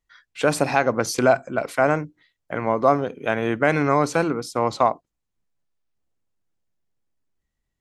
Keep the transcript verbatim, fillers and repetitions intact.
مش اسهل حاجة، بس لا لا فعلا الموضوع م- يعني يبان ان هو سهل بس هو صعب.